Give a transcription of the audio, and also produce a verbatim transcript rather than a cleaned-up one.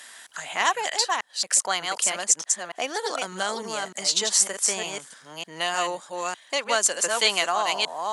I have it, exclaimed the chemist. A little ammonia is just the thing. No, it wasn't the thing at all.